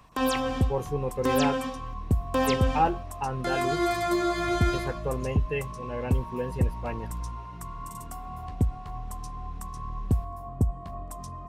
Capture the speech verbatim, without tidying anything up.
por su notoriedad en Al-Ándalus, es actualmente una gran influencia en España.